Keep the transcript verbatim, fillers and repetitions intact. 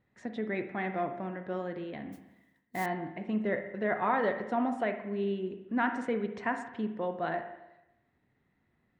such a great point about vulnerability, and and I think there there are there. It's almost like we, not to say we test people, but